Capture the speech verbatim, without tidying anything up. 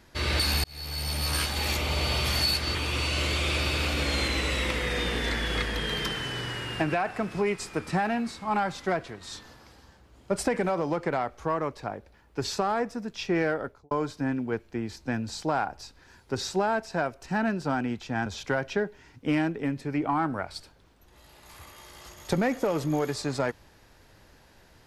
And that completes the tenons on our stretchers. Let's take another look at our prototype. The sides of the chair are closed in with these thin slats. The slats have tenons on each end of the stretcher and into the armrest. To make those mortises, I